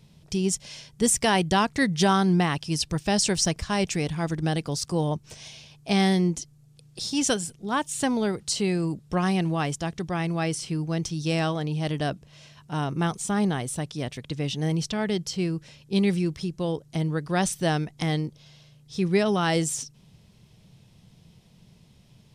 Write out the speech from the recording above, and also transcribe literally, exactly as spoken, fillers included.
This guy, Doctor John Mack, he's a professor of psychiatry at Harvard Medical School, and he's a lot similar to Brian Weiss, Doctor Brian Weiss, who went to Yale and he headed up uh, Mount Sinai Psychiatric Division. And then he started to interview people and regress them, and he realized